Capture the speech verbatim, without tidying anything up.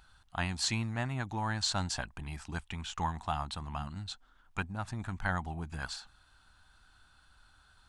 I have seen many a glorious sunset beneath lifting storm clouds on the mountains, but nothing comparable with this.